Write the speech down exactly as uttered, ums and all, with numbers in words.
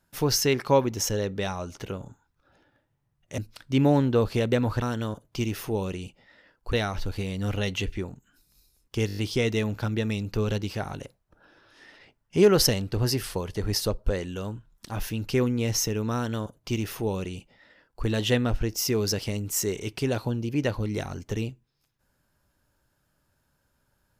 Fosse il Covid sarebbe altro. Eh, di mondo che abbiamo creato tiri fuori, creato che non regge più, che richiede un cambiamento radicale. E io lo sento così forte questo appello, affinché ogni essere umano tiri fuori quella gemma preziosa che ha in sé e che la condivida con gli altri,